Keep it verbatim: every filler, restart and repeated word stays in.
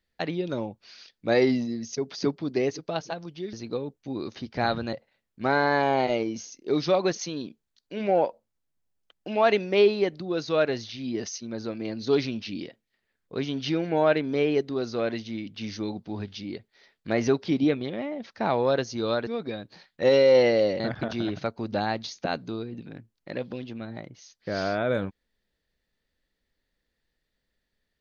faria, não. Mas se eu, se eu pudesse, eu passava o dia igual eu, pu- eu ficava, né? Mas eu jogo assim, uma, uma hora e meia, duas horas dia, assim, mais ou menos, hoje em dia. Hoje em dia, uma hora e meia, duas horas de, de jogo por dia. Mas eu queria mesmo é ficar horas e horas jogando. É, na época de faculdade, está doido, mano. Era bom demais. Cara,